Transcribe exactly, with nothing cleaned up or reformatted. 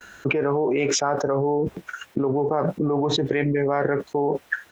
के रहो, एक साथ रहो, लोगों का लोगों से प्रेम व्यवहार रखो,